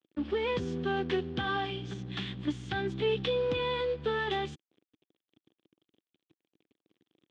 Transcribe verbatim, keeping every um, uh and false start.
Whisper goodbyes, the sun's peeking in, but I